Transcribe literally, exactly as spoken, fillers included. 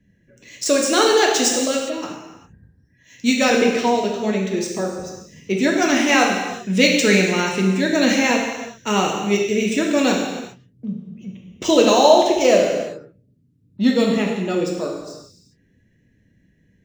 So it's not enough just to love God. You've got to be called according to His purpose. If you're going to have victory in life, and if you're going to have, uh, if you're going to pull it all together, you're going to have to know His purpose.